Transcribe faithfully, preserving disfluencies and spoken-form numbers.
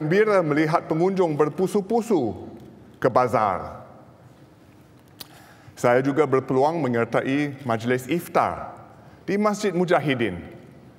Gembira melihat pengunjung berpusu-pusu ke bazar. Saya juga berpeluang menyertai majlis iftar di Masjid Mujahidin